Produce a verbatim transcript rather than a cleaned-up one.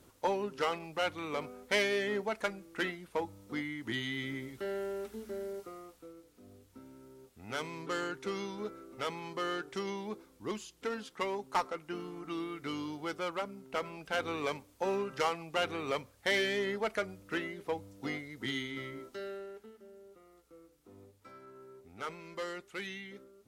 Old John Braddleham, hey, what country folk we be. Number two, number two, roosters crow cock-a-doodle-doo with a rum-tum-taddle-um. Old John Braddleham, hey, what country folk we be. Number three,